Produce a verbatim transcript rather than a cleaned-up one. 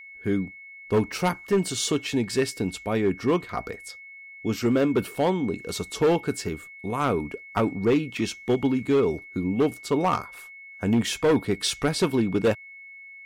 who, though trapped into such an existence by her drug habit, was remembered fondly as a talkative, loud, outrageous, bubbly girl who loved to laugh, and who spoke expressively with her